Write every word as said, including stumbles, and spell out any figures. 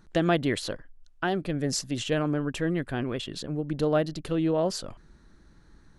Then, my dear sir, I am convinced that these gentlemen return your kind wishes, and will be delighted to kill you also.